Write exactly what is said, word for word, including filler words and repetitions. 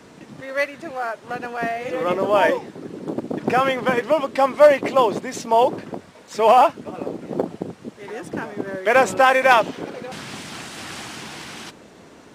Be ready to what? Run away? To run away. It, coming, it will come very close, this smoke. So, huh? It is coming very Better close. Start it up.